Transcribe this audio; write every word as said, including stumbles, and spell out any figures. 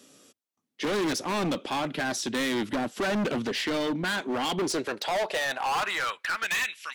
Joining us on the podcast today, we've got friend of the show, Matt Robinson from Tall Can Audio, coming in from